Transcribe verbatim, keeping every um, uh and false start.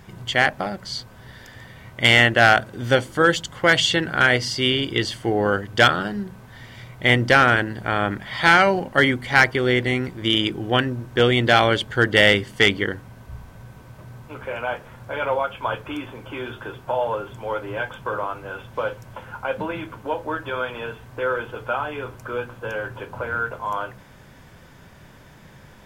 chat box. And uh, the first question I see is for Don. And Don, um, how are you calculating the one billion dollars per day figure? Okay, and I, I got to watch my P's and Q's because Paul is more the expert on this. But I believe what we're doing is there is a value of goods that are declared on